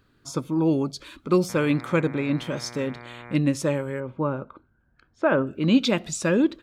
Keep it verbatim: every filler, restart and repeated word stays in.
of Lords, but also incredibly interested in this area of work. So, in each episode,